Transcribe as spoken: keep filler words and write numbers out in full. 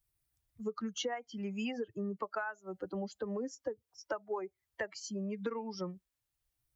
Выключай телевизор и не показывай, потому что мы с, с тобой, такси, не дружим.